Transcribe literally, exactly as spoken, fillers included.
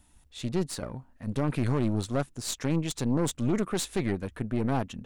She did so, and Don Quixote was left the strangest and most ludicrous figure that could be imagined.